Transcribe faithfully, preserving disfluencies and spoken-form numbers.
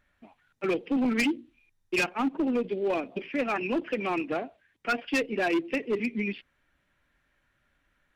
Alors pour lui, il a encore le droit de faire un autre mandat parce qu'il a été élu une